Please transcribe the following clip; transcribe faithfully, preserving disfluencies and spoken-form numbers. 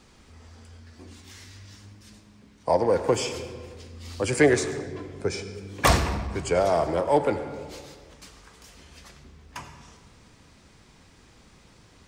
All the way, push. Watch your fingers. Push. Good job. Now open.